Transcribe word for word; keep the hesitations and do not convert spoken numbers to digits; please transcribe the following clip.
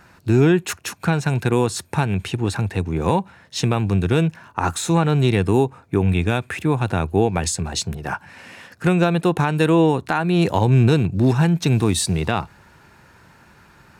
늘 축축한 상태로 습한 피부 상태고요. 심한 분들은 악수하는 일에도 용기가 필요하다고 말씀하십니다. 그런가 하면 또 반대로 땀이 없는 무한증도 있습니다.